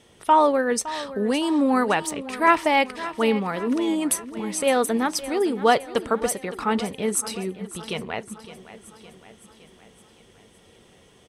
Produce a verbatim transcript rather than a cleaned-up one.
followers, way more website traffic, way more leads, more sales, and that's really what the purpose of your content is to begin with.